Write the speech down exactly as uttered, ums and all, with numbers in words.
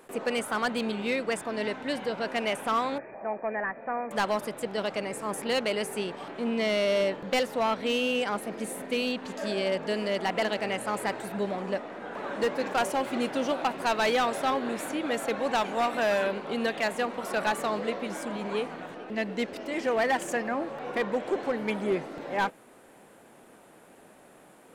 C'est pas nécessairement des milieux où est-ce qu'on a le plus de reconnaissance. Donc, on a la chance d'avoir ce type de reconnaissance-là. Bien là, c'est une euh, belle soirée en simplicité puis qui euh, donne de la belle reconnaissance à tout ce beau monde-là. De toute façon, on finit toujours par travailler ensemble aussi, mais c'est beau d'avoir euh, une occasion pour se rassembler puis le souligner. Notre député Joël Arsenault fait beaucoup pour le milieu. Et